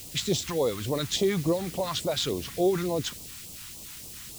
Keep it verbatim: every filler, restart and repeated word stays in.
This destroyer was one of two Grom-class vessels ordered on